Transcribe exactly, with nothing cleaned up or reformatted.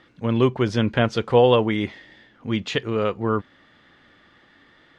when Luke was in Pensacola, we we ch- uh, were